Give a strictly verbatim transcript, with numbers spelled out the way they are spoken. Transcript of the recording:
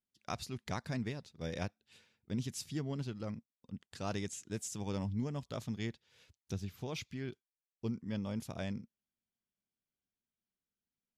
absolut gar keinen Wert, weil er hat, wenn ich jetzt vier Monate lang und gerade jetzt letzte Woche dann auch nur noch davon rede, dass ich vorspiele und mir einen neuen Verein